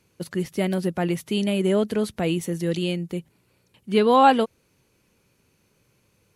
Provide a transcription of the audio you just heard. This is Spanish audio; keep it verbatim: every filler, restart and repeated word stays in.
los cristianos de Palestina y de otros países de Oriente. Llevó a los